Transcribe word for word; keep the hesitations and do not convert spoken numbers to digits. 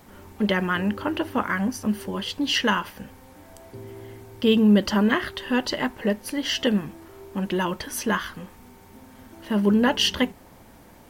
und der Mann konnte vor Angst und Furcht nicht schlafen. Gegen Mitternacht hörte er plötzlich Stimmen und lautes Lachen. Verwundert streckte